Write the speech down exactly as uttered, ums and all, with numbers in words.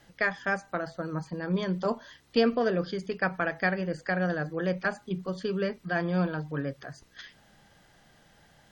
cajas para su almacenamiento, tiempo de logística para carga y descarga de las boletas y posible daño en las boletas.